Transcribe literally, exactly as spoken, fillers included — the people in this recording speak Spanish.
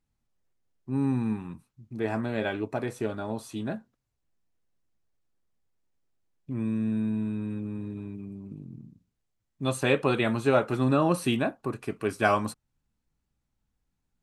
Mm, déjame ver algo parecido a una bocina. Mm, no sé, podríamos llevar pues una bocina, porque pues ya vamos.